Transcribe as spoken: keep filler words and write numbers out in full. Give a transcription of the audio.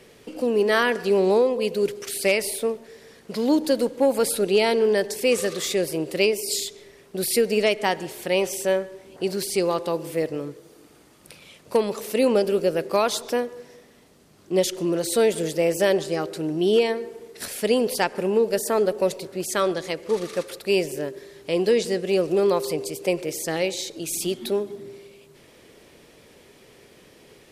Culminar de um longo e duro processo de luta do povo açoriano na defesa dos seus interesses, do seu direito à diferença e do seu autogoverno. Como referiu Madruga da Costa, nas comemorações dos dez anos de autonomia, referindo-se à promulgação da Constituição da República Portuguesa em dois de abril de mil novecentos e setenta e seis, e cito: